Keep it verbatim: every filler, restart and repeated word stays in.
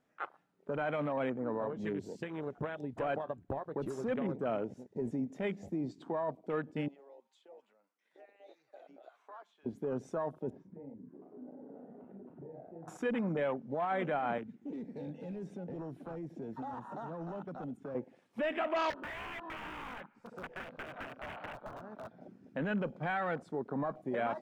that I don't know anything about. I wish music. He was singing with Bradley Duck while the barbecue was going. What Sibby does is he takes these twelve, thirteen-year-old children and he crushes their self-esteem. They're sitting there wide-eyed in innocent little faces, and he'll look at them and say, "Think about parents!" And then the parents will come up to you after.